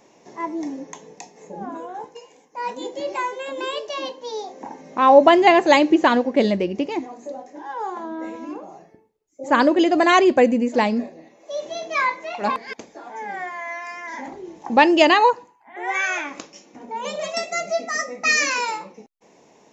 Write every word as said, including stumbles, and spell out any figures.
अभी नहीं। तो दीदी मैं नहीं देती। हाँ वो बन जाएगा स्लाइम, फिर सानू को खेलने देगी, ठीक है। सानू के लिए तो बना रही है पर दीदी स्लाइम। बन गया ना वो।